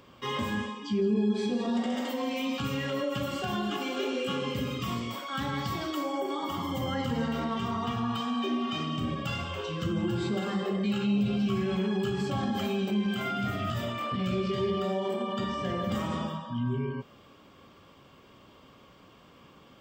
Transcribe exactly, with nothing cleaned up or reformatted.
就算会，就算你爱情我模样，就算你，就算你陪在我身旁。